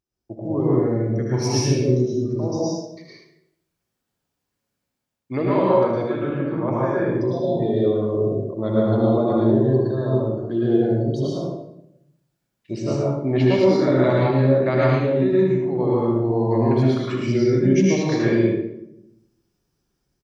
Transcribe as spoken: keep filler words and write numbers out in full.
beaucoup, euh, de conseillers de l'équipe de France. Non, non, euh, c'était pas du tout brassé, au contraire, mais euh, on avait vraiment pas d'amener aucun payer comme ça. C'est ça. Mais je pense que la, la, la, la réalité, pour, euh, pour revenir sur ce que tu disais au début, je pense qu'elle est